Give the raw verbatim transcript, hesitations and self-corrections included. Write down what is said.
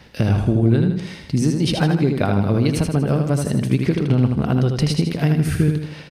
holen. Die sind nicht angegangen, aber jetzt hat man irgendwas entwickelt oder noch eine andere Technik eingeführt,